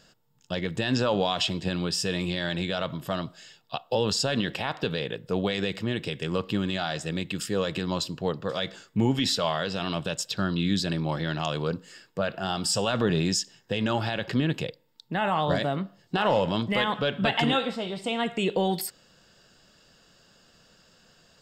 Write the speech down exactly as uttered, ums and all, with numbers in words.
Like if Denzel Washington was sitting here and he got up in front of him, uh, all of a sudden you're captivated. The way they communicate, they look you in the eyes, they make you feel like you're the most important person. Like movie stars, I don't know if that's a term you use anymore here in Hollywood, but um, celebrities, they know how to communicate. Not all right? of them. Not all of them. Now, but, but, but, but I know what you're saying. You're saying like the old